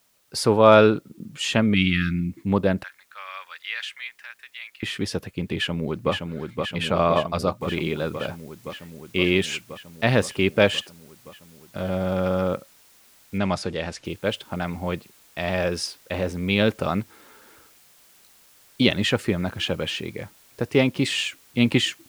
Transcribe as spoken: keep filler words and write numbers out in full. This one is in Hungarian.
Szóval semmi ilyen modern technika, vagy ilyesmi, tehát egy ilyen kis visszatekintés a múltba, és, a múltba, és a, az akkori életbe. És ehhez képest, ö, nem az, hogy ehhez képest, hanem hogy ehhez, ehhez méltan, ilyen is a filmnek a sebessége. Tehát ilyen kis, ilyen kis